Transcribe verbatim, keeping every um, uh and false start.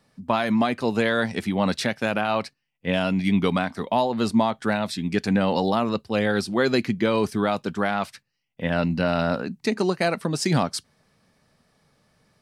by Michael there if you want to check that out. And you can go back through all of his mock drafts. You can get to know a lot of the players, where they could go throughout the draft, and uh, take a look at it from a Seahawks